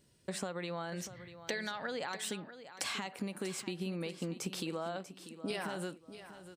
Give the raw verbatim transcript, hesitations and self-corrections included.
celebrity ones, they're not really actually technically speaking making tequila, yeah, because it, yeah.